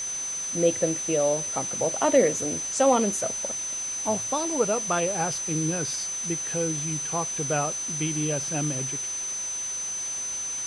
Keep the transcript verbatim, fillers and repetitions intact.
make them feel comfortable with others, and so on and so forth. I'll follow it up by asking this, because you talked about B D S M education.